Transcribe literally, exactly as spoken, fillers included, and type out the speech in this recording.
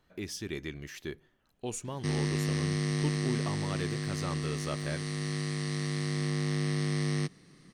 esir edilmişti. Osmanlı ordusunun Kutbul Amare'de kazandığı zafer,